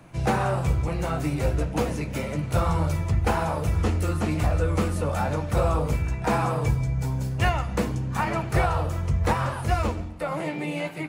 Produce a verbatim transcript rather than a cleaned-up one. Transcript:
Out when all the other boys are getting thrown out. Those be hella rude, so I don't go out. No, I don't go out. So don't hit me if you